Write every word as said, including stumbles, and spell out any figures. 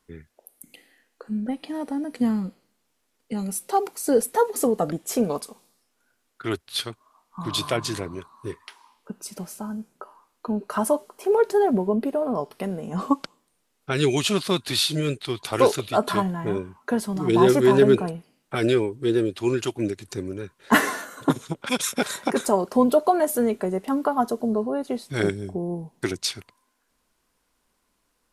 네. 근데 캐나다는 그냥 그냥 스타벅스 스타벅스보다 미친 거죠. 그렇죠. 굳이 아, 따지자면. 네. 그치 더 싸니까. 그럼 가서 팀홀튼을 먹을 필요는 없겠네요. 아니, 오셔서 드시면 또 다를 또 수도 아, 있죠. 네. 달라요? 그래서 나 왜냐, 맛이 왜냐면, 다른가 해. 아니요. 왜냐면 돈을 조금 냈기 때문에. 그쵸. 돈 조금 냈으니까 이제 평가가 조금 더 후해질 수도 네. 있고. 그렇죠.